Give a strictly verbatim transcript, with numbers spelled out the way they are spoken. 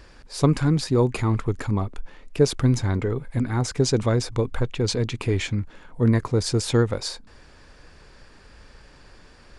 Sometimes the old count would come up, kiss Prince Andrew, and ask his advice about Petya's education or Nicholas's service.